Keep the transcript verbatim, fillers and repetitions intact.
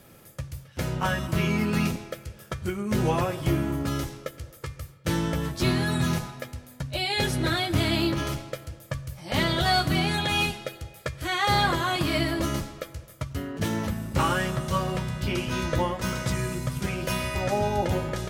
I'm Neely, who are you? June is my name. Hello Billy, how are you? I'm okay, one, two, three, four.